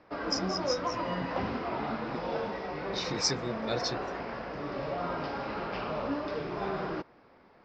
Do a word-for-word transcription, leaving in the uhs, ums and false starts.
Sí, sí, sí, sí. Ese fue un parche.